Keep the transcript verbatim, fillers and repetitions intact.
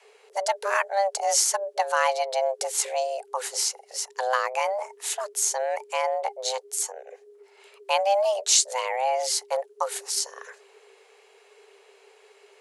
The department is subdivided into three offices, Lagan, Flotsam, and Jetsam, and in each there is an officer.